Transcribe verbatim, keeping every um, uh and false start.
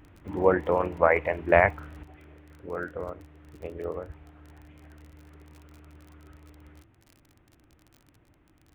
dual tone white and black, dual tone Range Rover.